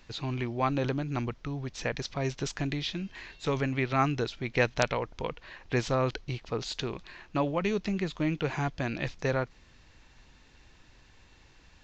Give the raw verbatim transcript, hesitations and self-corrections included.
there's only one element, number two, which satisfies this condition. So when we run this, we get that output, result equals two. Now what do you think is going to happen if there are